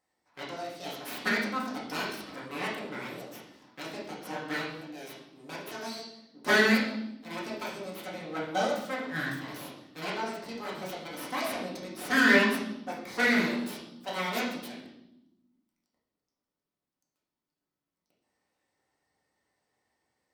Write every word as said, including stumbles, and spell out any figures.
I believe he is responsible for the deaths of American Marines. I think that Joe Biden is mentally gone, and I think that he needs to be removed from office. And I believe people in his administration need to be charged with crimes for that ineptitude.